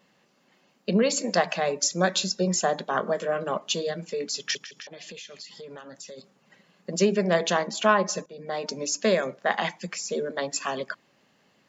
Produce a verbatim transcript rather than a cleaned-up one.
In recent decades, much has been said about whether or not G M foods are truly beneficial to humanity. And even though giant strides have been made in this field, their efficacy remains highly questionable.